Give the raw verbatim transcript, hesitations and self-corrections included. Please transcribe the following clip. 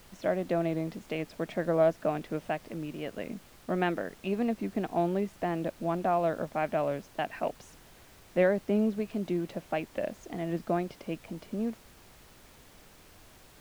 started donating to states where trigger laws go into effect immediately. Remember, even if you can only spend one dollar or five dollars, that helps. There are things we can do to fight this, and it is going to take continued